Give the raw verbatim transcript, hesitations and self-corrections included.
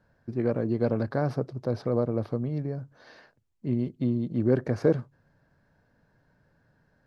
llegar a llegar a la casa, tratar de salvar a la familia y, y- y ver qué hacer.